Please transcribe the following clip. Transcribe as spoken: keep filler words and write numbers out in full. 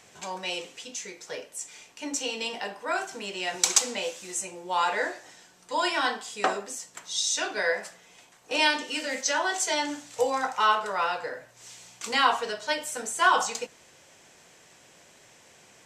homemade Petri plates containing a growth medium you can make using water, bouillon cubes, sugar, and either gelatin or agar-agar. Now for the plates themselves, you can